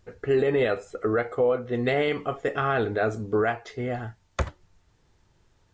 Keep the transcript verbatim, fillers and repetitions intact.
Plinius records the name of the island as Bratia.